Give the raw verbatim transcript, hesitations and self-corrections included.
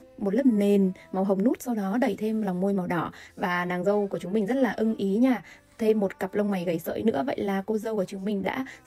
một lớp nền màu hồng nút, sau đó đẩy thêm lòng môi màu đỏ. Và nàng dâu của chúng mình rất là ưng ý nha, thêm một cặp lông mày gầy sợi nữa. Vậy là cô dâu của chúng mình đã